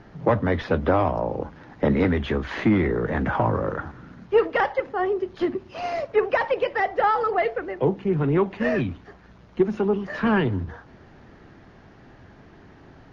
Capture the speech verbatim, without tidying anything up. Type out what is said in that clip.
What makes a doll an image of fear and horror? You've got to find it, Jimmy. You've got to get that doll away from him. Okay, honey, okay. Give us a little time.